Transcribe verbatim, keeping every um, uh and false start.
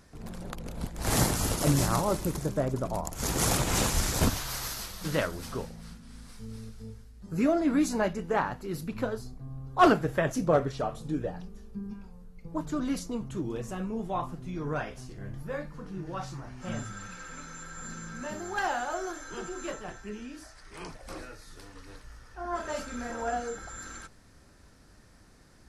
And now I'll take the bags off. There we go. The only reason I did that is because all of the fancy barbershops do that. What you're listening to as I move off to your right here and very quickly wash my hands. Manuel, could you get that, please? Yes, sir. Oh, thank you, Manuel.